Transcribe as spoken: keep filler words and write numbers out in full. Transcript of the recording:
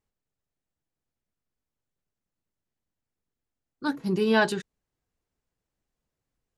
那肯定要就是